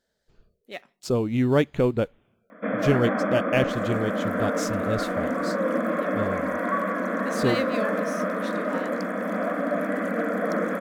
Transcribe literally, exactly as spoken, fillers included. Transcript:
Yeah. So you write code that generates that actually generates your .cs files. Um, the so, save you always wish you had.